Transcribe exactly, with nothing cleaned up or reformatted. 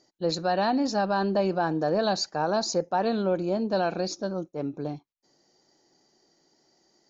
Les baranes a banda i banda de l'escala separen l'orient de la resta del temple.